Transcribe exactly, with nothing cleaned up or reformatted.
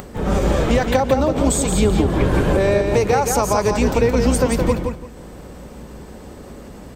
e acaba não conseguindo é, pegar essa vaga de emprego justamente por